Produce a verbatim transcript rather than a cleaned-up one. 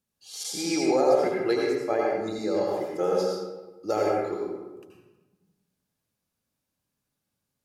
He was replaced by Neophytos Larkou.